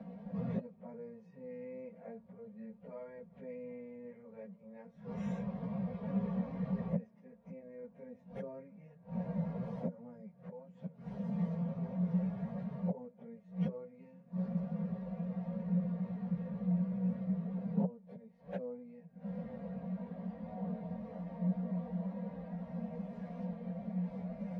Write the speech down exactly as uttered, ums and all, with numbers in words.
se parece al proyecto A B P Los Gallinazos. Este tiene otra historia, una mariposa, otra historia, otra historia.